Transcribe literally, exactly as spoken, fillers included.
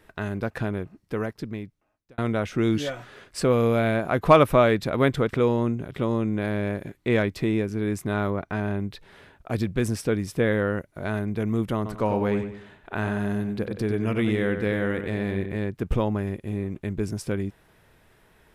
and that kind of directed me down that route. Yeah. So uh, I qualified. I went to Athlone, Athlone uh, A I T as it is now, and I did business studies there, and then moved on, on to Galway, Galway and, and did another year there, a, a diploma in, in business studies.